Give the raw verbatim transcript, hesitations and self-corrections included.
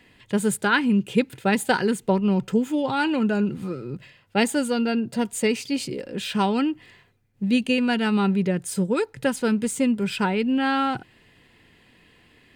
dass es dahin kippt, weißt du, alles baut noch Tofu an und dann, weißt du, sondern tatsächlich schauen, wie gehen wir da mal wieder zurück, dass wir ein bisschen bescheidener